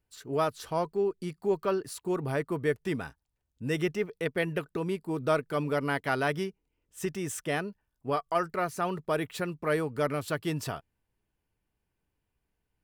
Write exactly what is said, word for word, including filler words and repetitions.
वा छको equivocal score भएको व्यक्तिमा नेगेटिभ एपेन्डेक्टोमीको दर कम गर्नाका लागि सिटी स्क्यान वा अल्ट्रासाउन्ड परीक्षण प्रयोग गर्न सकिन्छ।